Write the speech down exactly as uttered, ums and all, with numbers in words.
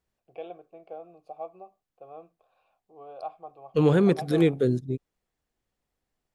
نكلم اتنين كمان من صحابنا، تمام، واحمد ومحمود المهم تدوني وحاجه. البنزين.